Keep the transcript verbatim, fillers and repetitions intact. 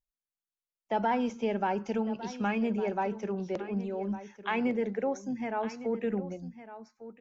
Dabei ist die Erweiterung, ich meine die Erweiterung der Union, eine der großen Herausforderungen.